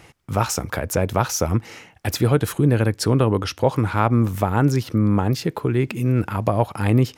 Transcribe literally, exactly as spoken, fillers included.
Wachsamkeit, seid wachsam. Als wir heute früh in der Redaktion darüber gesprochen haben, waren sich manche KollegInnen aber auch einig,